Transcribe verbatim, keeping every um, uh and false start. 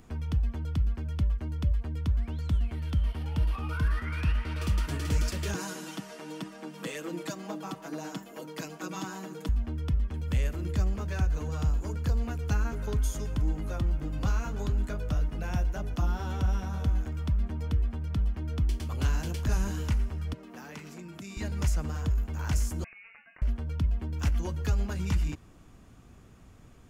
May tiyaga, meron kang mapapala, huwag kang tamad. Meron kang magagawa, huwag kang matakot, subukang bumangon kapag nadapa. Mangarap ka, dahil hindi yan masama. Taas no, at huwag kang mahihi.